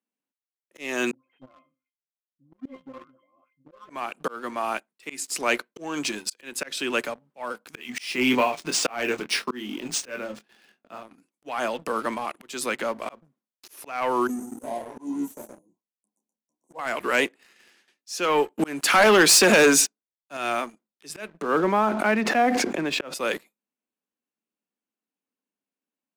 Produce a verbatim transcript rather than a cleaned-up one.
And bergamot, bergamot tastes like oranges, and it's actually like a bark that you shave off the side of a tree instead of um, wild bergamot, which is like a, a flowery uh, wild, right? So when Tyler says, uh, is that bergamot I detect? And the chef's like,